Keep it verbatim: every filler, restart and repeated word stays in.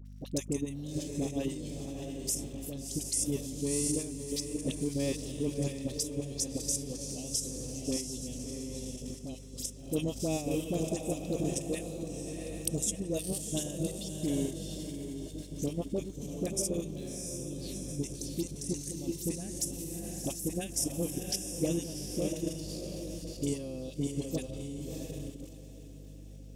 l'Académie, pareil, c'est un truc si élevé, elle peut mettre le maximum de sa place, vraiment pas d'effort pour le faire. Ensuite, nous avons un défi que vraiment pas beaucoup de personnes jouent, mais qui est très très mal Phénax. Alors Phénax, c'est moi je vais garder dans mon code et, euh, et faire